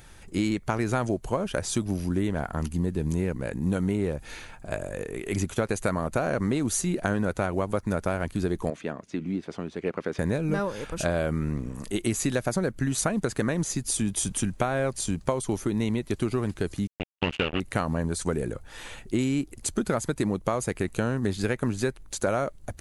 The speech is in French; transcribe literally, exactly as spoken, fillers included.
Et parlez-en à vos proches, à ceux que vous voulez, entre guillemets, devenir ben, nommer euh, exécuteur testamentaire, mais aussi à un notaire ou à votre notaire en qui vous avez confiance. T'sais, lui, de toute façon, il est secret professionnel. Ben oui, pas euh, et, et c'est de la façon la plus simple, parce que même si tu, tu, tu le perds, tu passes au feu, name it, il y a toujours une copie quand même de ce volet-là. Et tu peux transmettre tes mots de passe à quelqu'un, mais je dirais, comme je disais tout à l'heure,